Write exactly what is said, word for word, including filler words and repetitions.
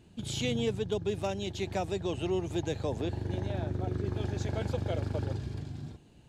Nic się nie wydobywa nieciekawego z rur wydechowych? Nie, nie, bardziej to, że się końcówka rozpadła.